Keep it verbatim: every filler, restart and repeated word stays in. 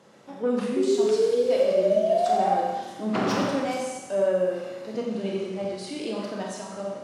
revue scientifique académique sur la mode. Donc je te laisse euh, peut-être nous donner des détails dessus et on te remercie encore.